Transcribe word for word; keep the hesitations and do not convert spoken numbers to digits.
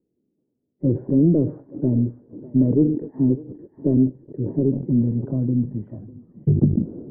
A friend of Spen's, Merrick, asked Spence to help in the recording session.